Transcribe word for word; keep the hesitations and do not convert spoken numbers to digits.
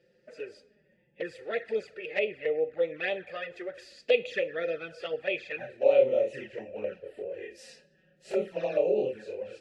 Says, his reckless behavior will bring mankind to extinction rather than salvation. And why would I take your word before his? So far, all of his orders